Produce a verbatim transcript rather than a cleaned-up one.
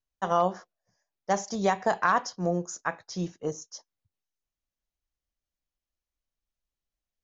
darauf, dass die Jacke atmungsaktiv ist.